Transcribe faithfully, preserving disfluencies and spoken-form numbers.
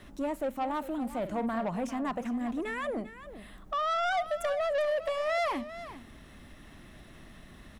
เกียร์เซฟอร่าฝรั่งเศสโทรมาบอกให้ฉันไปทำงานที่นั่นโอ้ยดีใจมากเลยแก